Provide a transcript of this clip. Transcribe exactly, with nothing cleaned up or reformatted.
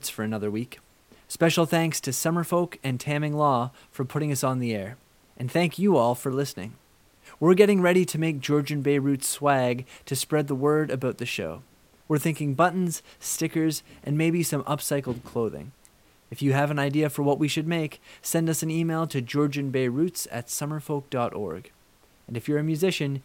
for another week. Special thanks to Summerfolk and Tamming Law for putting us on the air. And thank you all for listening. We're getting ready to make Georgian Beirut swag to spread the word about the show. We're thinking buttons, stickers, and maybe some upcycled clothing. If you have an idea for what we should make, send us an email to georgian beiruts at summerfolk dot org. And if you're a musician,